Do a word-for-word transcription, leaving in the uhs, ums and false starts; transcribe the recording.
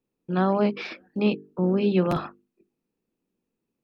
nawe ni uwiyubaha